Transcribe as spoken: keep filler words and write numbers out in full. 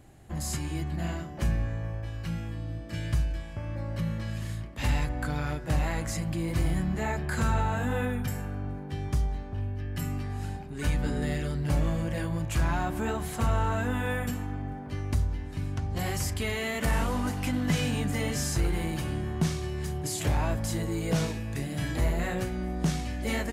I see it now. Pack our bags and get in that car. Leave a little note and we'll drive real far. Let's get out, we can leave this city. Let's drive to the open air. Yeah,